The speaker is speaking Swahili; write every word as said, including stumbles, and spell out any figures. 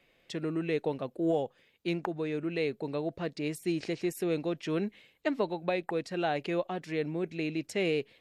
tholululeko ngakuwo. Inkqubo yoluleko ngakuphathe esihle ehlisiwe ngoJuni emva kokuba igqwetha lakhe uAdrian Moodley lithe